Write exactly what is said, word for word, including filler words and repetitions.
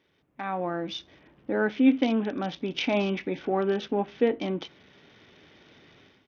hours. There are a few things that must be changed before this will fit into